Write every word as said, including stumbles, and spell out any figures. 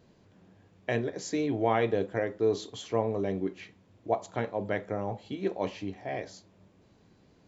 And let's see why the character's strong language, what kind of background he or she has.